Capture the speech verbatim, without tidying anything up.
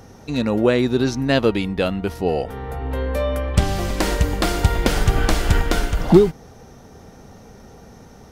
in a way that has never been done before. We'll